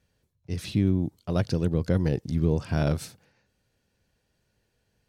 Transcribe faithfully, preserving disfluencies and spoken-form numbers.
if you elect a Liberal government, you will have